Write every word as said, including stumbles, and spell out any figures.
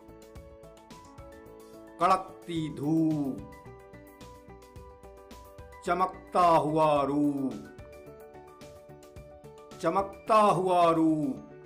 कड़कती धूप, चमकता हुआ रूप, चमकता हुआ रूप।